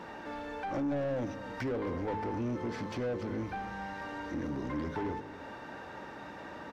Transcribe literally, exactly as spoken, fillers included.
Она пела в оперном консерваторе, у меня был великолепный